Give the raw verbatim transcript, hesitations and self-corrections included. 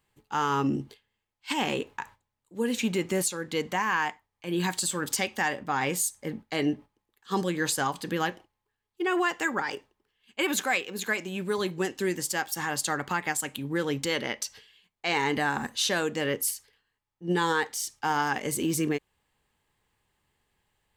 um, hey, what if you did this or did that? And you have to sort of take that advice and, and humble yourself to be like, you know what, they're right. And it was great. It was great that you really went through the steps of how to start a podcast, like you really did it, and uh, showed that it's not uh, as easy.